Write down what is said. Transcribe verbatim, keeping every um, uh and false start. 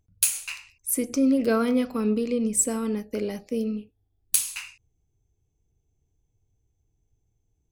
Sitini gawanya kwa mbili ni sawa na thelathini.